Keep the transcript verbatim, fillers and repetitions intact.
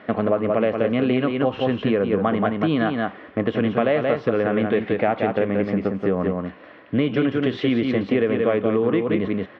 Quando vado in palestra e mi alleno posso sentire domani mattina, mentre sono in palestra, se l'allenamento è efficace in termini di sensazioni. Nei giorni successivi sentire eventuali dolori, quindi